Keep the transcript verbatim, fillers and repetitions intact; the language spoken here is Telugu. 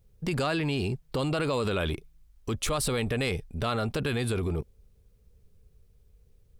ది గాలిని తొందరగా వదలాలి. ఉచ్ఛ్వాస వెంటనే దానంతటనే జరుగును.